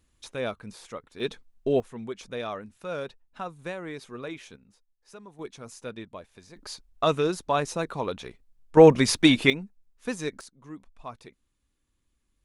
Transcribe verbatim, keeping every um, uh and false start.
which they are constructed, or from which they are inferred, have various relations, some of which are studied by physics, others by psychology. Broadly speaking, physics group particles